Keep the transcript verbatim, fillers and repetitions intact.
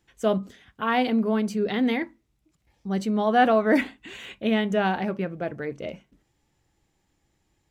So I am going to end there, let you mull that over, and uh, I hope you have a better brave day.